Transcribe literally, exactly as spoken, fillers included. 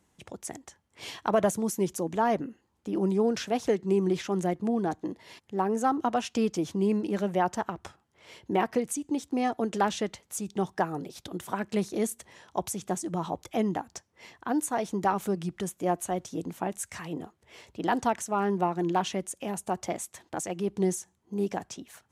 Prozent. Aber das muss nicht so bleiben. Die Union schwächelt nämlich schon seit Monaten. Langsam, aber stetig nehmen ihre Werte ab. Merkel zieht nicht mehr und Laschet zieht noch gar nicht. Und fraglich ist, ob sich das überhaupt ändert. Anzeichen dafür gibt es derzeit jedenfalls keine. Die Landtagswahlen waren Laschets erster Test. Das Ergebnis negativ.